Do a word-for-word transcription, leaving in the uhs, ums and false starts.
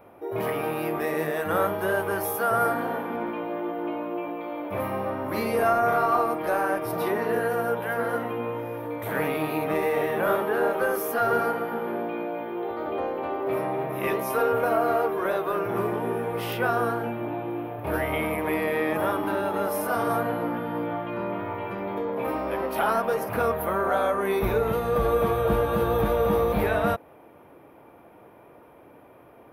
Dreaming under the sun, we are all God's children. Dreaming under the sun, it's a love revolution. Dreaming under the sun, the time has come for our reunion.